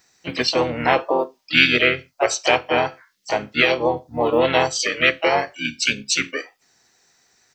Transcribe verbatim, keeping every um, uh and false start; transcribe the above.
que son Napo, Tigre, Pastaza, Santiago, Morona, Cenepa y Chinchipe.